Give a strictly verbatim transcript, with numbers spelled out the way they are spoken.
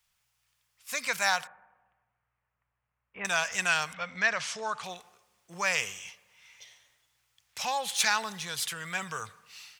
Think of that in a, in a metaphorical way. Paul's challenging us to remember